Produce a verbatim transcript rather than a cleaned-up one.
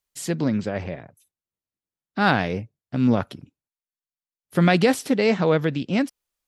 siblings I have. I am lucky. For my guest today, however, the answer